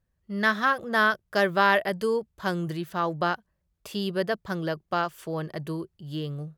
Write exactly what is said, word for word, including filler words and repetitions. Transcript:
ꯅꯍꯥꯛꯅ ꯀꯔꯕꯥꯔ ꯑꯗꯨ ꯐꯪꯗ꯭ꯔꯤꯐꯥꯎꯕ ꯊꯤꯕꯗ ꯐꯪꯂꯛꯄ ꯐꯣꯟ ꯑꯗꯨ ꯌꯦꯡꯎ꯫